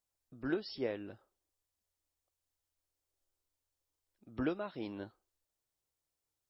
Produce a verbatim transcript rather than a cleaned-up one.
Bleu ciel. Bleu marine.